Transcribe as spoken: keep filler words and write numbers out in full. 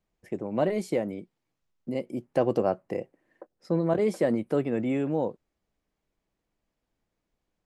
ですけど、マレーシアに、ね、行ったことがあって、そのマレーシアに行った時の理由も、